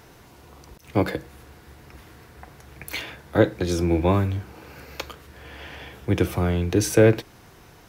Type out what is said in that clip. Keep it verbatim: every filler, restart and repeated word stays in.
Okay. All right, let's just move on. We define this set.